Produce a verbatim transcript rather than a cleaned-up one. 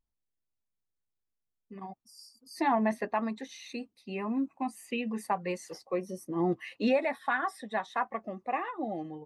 Nossa senhora, mas você tá muito chique. Eu não consigo saber essas coisas, não. E ele é fácil de achar para comprar, Rômulo?